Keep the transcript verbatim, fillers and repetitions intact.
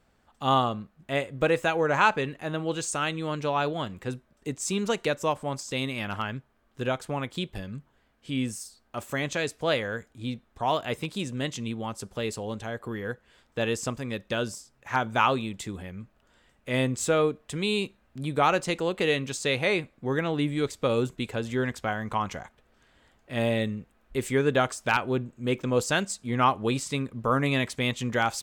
Um, but if that were to happen, and then we'll just sign you on July first, because it seems like Getzlaf wants to stay in Anaheim. The Ducks want to keep him. He's a franchise player. He probably, I think he's mentioned he wants to play his whole entire career. That is something that does have value to him. And so to me, you got to take a look at it and just say, hey, we're going to leave you exposed because you're an expiring contract. And if you're the Ducks, that would make the most sense. You're not wasting, burning an expansion draft